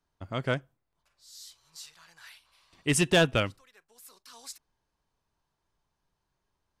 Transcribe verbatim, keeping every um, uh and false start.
Okay. Is it dead though?